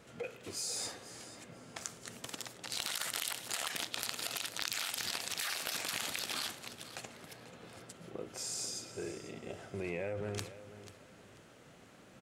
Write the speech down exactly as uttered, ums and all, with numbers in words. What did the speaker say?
base. Let's see, Lee Evans.